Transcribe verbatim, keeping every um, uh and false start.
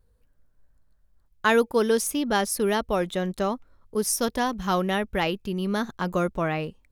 আৰু কলচি বা চূড়া পৰ্যন্ত উচ্চতা ভাওনাৰ প্ৰায় তিনিমাহ আগৰ পৰাই